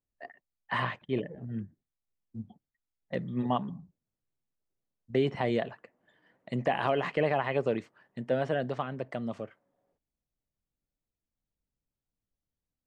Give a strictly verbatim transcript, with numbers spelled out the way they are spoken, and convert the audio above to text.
هحكي لك. مم. ما- بيتهيأ لك. انت هقول احكي لك على حاجه ظريفه. انت مثلا الدفعه عندك كام نفر؟